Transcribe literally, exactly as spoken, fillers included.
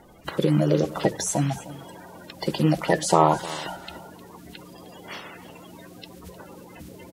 putting the little clips and taking the clips off.